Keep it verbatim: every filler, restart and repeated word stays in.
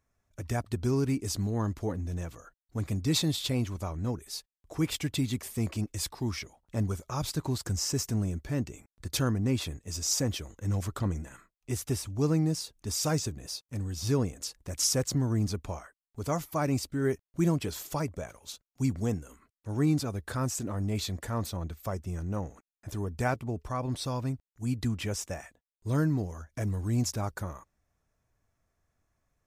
Adaptability is more important than ever. When conditions change without notice, quick strategic thinking is crucial. And with obstacles consistently impending, determination is essential in overcoming them. It's this willingness, decisiveness, and resilience that sets Marines apart. With our fighting spirit, we don't just fight battles, we win them. Marines are the constant our nation counts on to fight the unknown. And through adaptable problem solving, we do just that. Learn more at marines dot com.